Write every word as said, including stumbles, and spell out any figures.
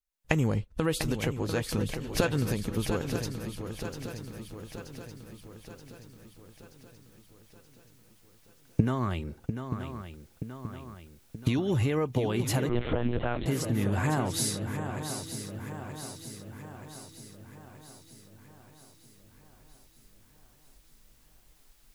Anyway, the rest anyway, of the trip was excellent, so I didn't think it was worth it. Nine, nine, nine. You'll hear a boy telling a friend about his new house.